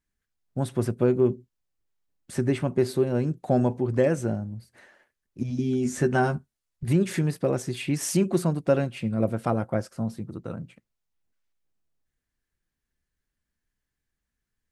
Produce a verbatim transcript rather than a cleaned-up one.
Vamos supor, você pega, você deixa uma pessoa em coma por dez anos e você dá vinte filmes para ela assistir, cinco são do Tarantino. Ela vai falar quais que são os cinco do Tarantino.